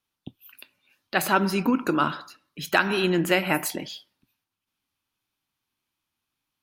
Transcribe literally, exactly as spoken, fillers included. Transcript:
Das haben Sie gut gemacht. Ich danke Ihnen sehr herzlich.